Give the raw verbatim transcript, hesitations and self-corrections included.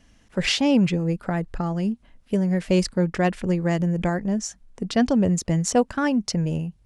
"For shame, Julie!" cried Polly, feeling her face grow dreadfully red in the darkness. "The gentleman's been so kind to me."